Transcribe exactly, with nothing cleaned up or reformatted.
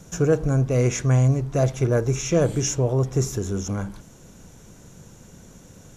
Sürətlə dəyişməyini dərk elədikcə bir sualı tez-tez özünə